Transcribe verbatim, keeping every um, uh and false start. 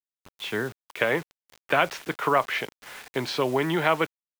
Sure. Okay? That's the corruption. And so when you have a